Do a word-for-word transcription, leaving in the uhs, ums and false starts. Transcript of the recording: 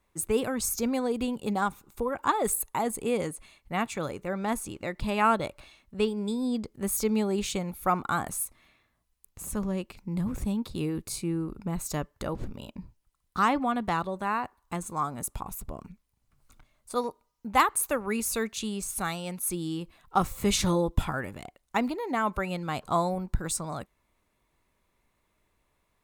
They are stimulating enough for us as is. Naturally, they're messy, they're chaotic. They need the stimulation from us. So like, no thank you to messed up dopamine. I want to battle that as long as possible. So that's the researchy, sciencey, official part of it. I'm going to now bring in my own personal